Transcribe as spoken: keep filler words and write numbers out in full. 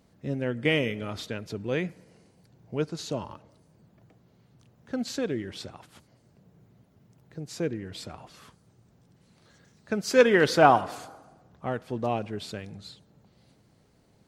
in their gang, ostensibly, with a song. Consider yourself. Consider yourself. Consider yourself, Artful Dodger sings.